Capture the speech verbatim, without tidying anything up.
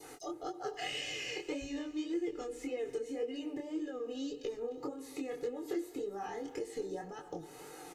He ido a miles de conciertos y a Green Day lo vi en un concierto, en un festival que se llama O F F.